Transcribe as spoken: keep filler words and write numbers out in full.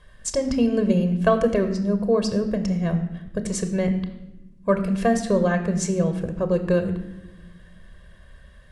Constantine Levine felt that there was no course open to him but to submit, or to confess to a lack of zeal for the public good.